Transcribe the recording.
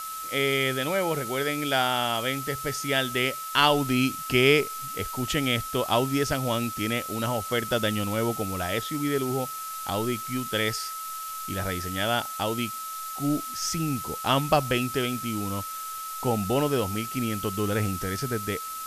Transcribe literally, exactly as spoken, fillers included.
Eh, de nuevo, recuerden la venta especial de Audi, que escuchen esto, Audi de San Juan tiene unas ofertas de año nuevo como la S U V de lujo Audi Q tres y la rediseñada Audi Q cinco, ambas veinte veintiuno con bonos de dos mil quinientos dólares e intereses desde